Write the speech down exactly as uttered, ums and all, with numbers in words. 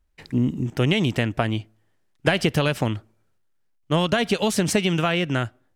To není ten, pani. Dajte telefon. No, dajte osem sedem dva jeden.